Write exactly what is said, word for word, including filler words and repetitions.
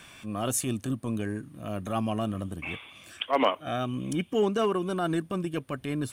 அரசியல் திருப்பங்கள் ட்ராமாலாம் நடந்திருக்கு. ஆமாம். இப்போ வந்து அவர் வந்து நான் நிர்பந்திக்கப்பட்டேன்னு